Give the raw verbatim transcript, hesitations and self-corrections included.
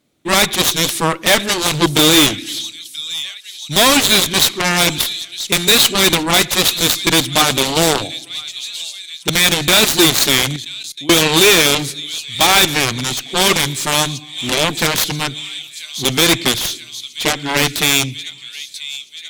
righteousness for everyone who believes. Moses describes in this way the righteousness that is by the law. The man who does these things will live by them. And it's quoting from the Old Testament, Leviticus chapter eighteen,